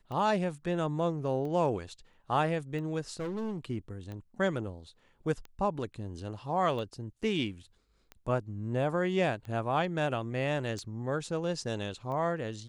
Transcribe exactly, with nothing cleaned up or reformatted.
I have been among the lowest. I have been with saloon-keepers and criminals, with publicans and harlots and thieves. But never yet have I met a man as merciless and as hard as